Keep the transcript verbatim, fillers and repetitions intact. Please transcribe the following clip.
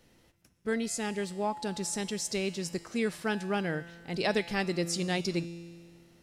Bernie Sanders walked onto center stage as the clear front runner, and the other candidates united again.